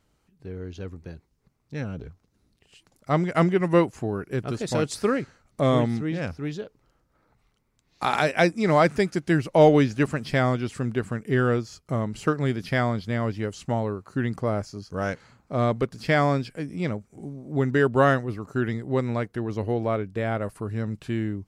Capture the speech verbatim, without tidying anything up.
there's ever been. Yeah, I do. I'm I'm going to vote for it at okay, this point. Okay, so it's three. Um, three, three, yeah. three zip. I, I, you know, I think that there's always different challenges from different eras. Um, certainly, the challenge now is you have smaller recruiting classes, right? Uh, but the challenge, you know, when Bear Bryant was recruiting, it wasn't like there was a whole lot of data for him to